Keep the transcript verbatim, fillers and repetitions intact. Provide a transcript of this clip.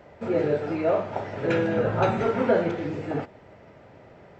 yaratıyor. Ee, aslında bu da hepimizin